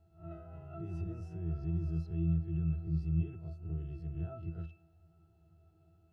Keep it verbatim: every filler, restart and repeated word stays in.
Переселенцы взялись за освоение отведенных им земель, построили землянки,